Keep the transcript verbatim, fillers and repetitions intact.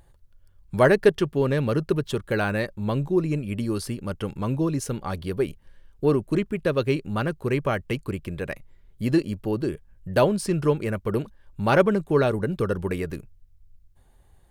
வழக்கற்றுப்போன மருத்துவச் சொற்களான Mongolian idiocy மற்றும் mongolism ஆகியவை ஒரு குறிப்பிட்ட வகை மனக் குறைபாட்டைக் குறிக்கின்றன, இது இப்போது டவுன் சிண்ட்ரோம் எனப்படும் மரபணுக் கோளாறுடன் தொடர்புடையது.